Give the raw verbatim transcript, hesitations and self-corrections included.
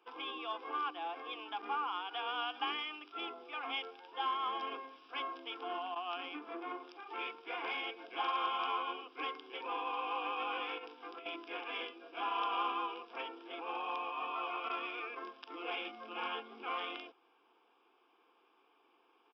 See your father in the fatherland. Keep your head down, pretty boy. Keep your head down, pretty boy. Keep your head down, pretty boy. Late last night.